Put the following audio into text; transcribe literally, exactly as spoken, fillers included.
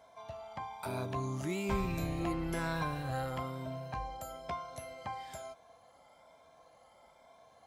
I believe now.